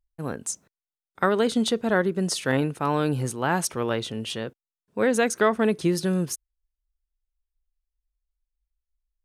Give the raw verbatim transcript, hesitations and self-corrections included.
Silence. Our relationship had already been strained following his last relationship, where his ex-girlfriend accused him of